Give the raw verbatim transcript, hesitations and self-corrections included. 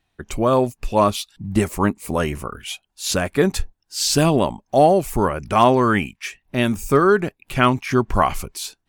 twelve plus different flavors. Second, sell them all for a dollar each. And third, count your profits.